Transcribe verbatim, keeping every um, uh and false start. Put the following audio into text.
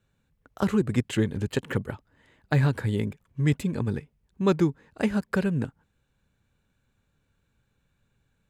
ꯑꯔꯣꯏꯕꯒꯤ train ꯑꯗꯨ ꯆꯠꯈ꯭ꯔꯕ꯭ꯔꯥ? ꯑꯩꯍꯥꯛ ꯍꯌꯦꯡ ꯃꯤꯇꯤꯡ ꯑꯃ ꯂꯩ, ꯃꯗꯨ ꯑꯩꯍꯥꯛ ꯀꯔꯝꯅ